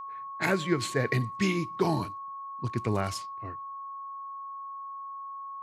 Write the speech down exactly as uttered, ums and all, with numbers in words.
as you have said, and be gone. Look at the last part.